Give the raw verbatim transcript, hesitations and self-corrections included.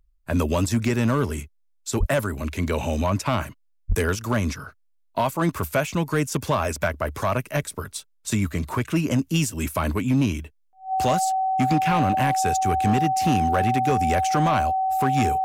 and the ones who get in early so everyone can go home on time. There's Grainger, offering professional-grade supplies backed by product experts so you can quickly and easily find what you need. Plus, you can count on access to a committed team ready to go the extra mile for you.